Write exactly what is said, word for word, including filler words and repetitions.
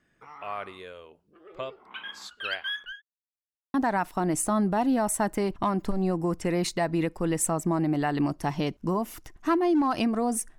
audio pub scrap. در افغانستان بر ریاست آنتونیو گوترش دبیر کل سازمان ملل متحد گفت همه ما امروز